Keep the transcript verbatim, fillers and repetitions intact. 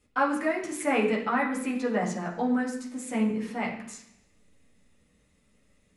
I was going to say that I received a letter almost to the same effect.